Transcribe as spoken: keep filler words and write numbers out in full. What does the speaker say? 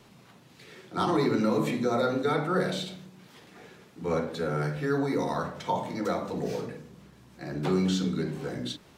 And I don't even know if you got up and got dressed. But uh, here we are talking about the Lord and doing some good things.